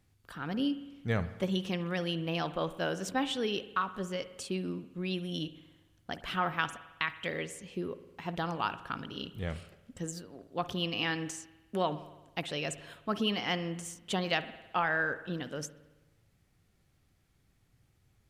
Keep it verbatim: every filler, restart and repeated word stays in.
comedy. Yeah. That he can really nail both those, especially opposite to really like powerhouse actors who have done a lot of comedy. Yeah. Because Joaquin and, well, actually, I guess, Joaquin and Johnny Depp are, you know, those